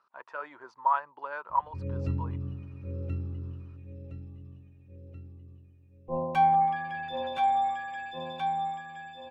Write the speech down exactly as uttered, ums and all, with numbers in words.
I tell you, his mind bled almost visibly.